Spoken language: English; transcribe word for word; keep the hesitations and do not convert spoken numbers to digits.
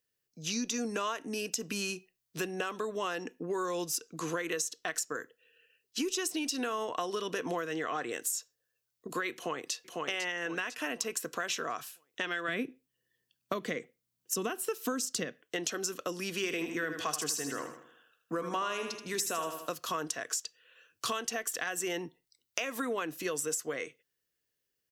You do not need to be the number one world's greatest expert. You just need to know a little bit more than your audience. Great point. Point. And point, that kind of takes the pressure off. Am I right? Okay. So that's the first tip in terms of alleviating your imposter syndrome. Remind yourself of context. Context as in everyone feels this way.